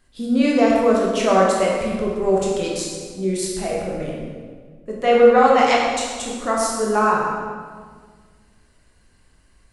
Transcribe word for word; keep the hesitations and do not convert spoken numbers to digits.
He knew that was a charge that people brought against newspapermen, that they were rather apt to cross the line.